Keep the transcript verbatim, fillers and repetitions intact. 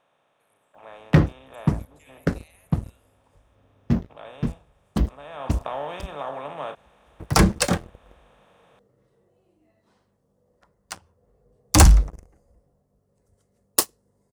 Này là đấy, thấy không, tối lâu lắm rồi.